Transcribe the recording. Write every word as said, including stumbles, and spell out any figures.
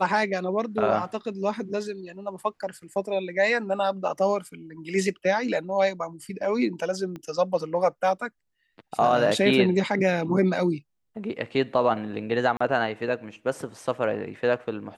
حاجة أنا برضو اه. أعتقد الواحد لازم، يعني أنا بفكر في الفترة اللي جاية إن أنا أبدأ أطور في الإنجليزي بتاعي، لأنه هو هيبقى مفيد قوي. أنت لازم تظبط اللغة بتاعتك، اه ده فشايف إن دي اكيد. حاجة مهمة قوي. اكيد أكيد طبعا الانجليزي عامه هيفيدك، مش بس في السفر، هيفيدك في المحتوى